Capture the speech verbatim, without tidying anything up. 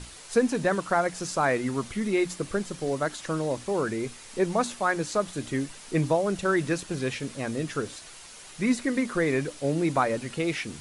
Since a democratic society repudiates the principle of external authority, it must find a substitute in voluntary disposition and interest. These can be created only by education.